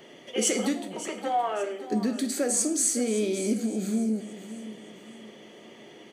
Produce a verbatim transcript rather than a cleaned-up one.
Et c'est de, de, de toute façon, c'est vous. vous